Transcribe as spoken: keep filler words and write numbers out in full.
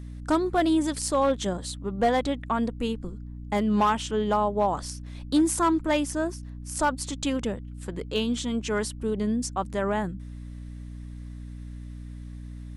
Companies of soldiers were billeted on the people, and martial law was, in some places, substituted for the ancient jurisprudence of the realm.